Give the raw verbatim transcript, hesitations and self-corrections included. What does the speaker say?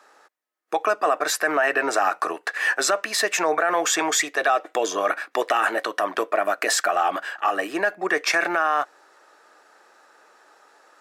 Poklepala prstem na jeden zákrut. Za písečnou branou si musíte dát pozor, potáhne to tam doprava ke skalám, ale jinak bude černá...